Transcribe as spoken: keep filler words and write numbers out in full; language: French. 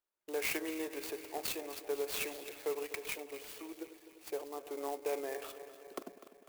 La cheminée de cette ancienne installation de fabrication de soude sert maintenant d'amer.